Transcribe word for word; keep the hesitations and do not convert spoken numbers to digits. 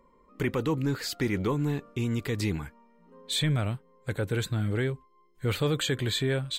Преподобных Σπυριδώνα и Νικοδήμα. Σήμερα, δεκατρείς Νοεμβρίου, η Ορθόδοξη Εκκλησία